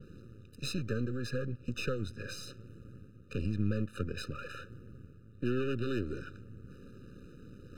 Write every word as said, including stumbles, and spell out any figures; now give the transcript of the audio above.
You see gun to his head? He chose this. Okay, he's meant for this life. You really believe that?